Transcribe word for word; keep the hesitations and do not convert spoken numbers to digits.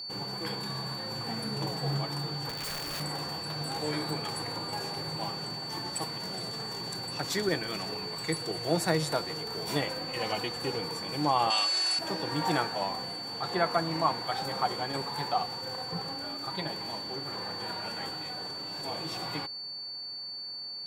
割とこういうふうな、まあ、ちょっと鉢植えのようなものが結構盆栽仕立てにこうね枝ができてるんですよね。まあちょっと幹なんかは明らかにまあ昔に針金をかけたかけないとまあこういうふうな感じにならないんで、まあ、意識的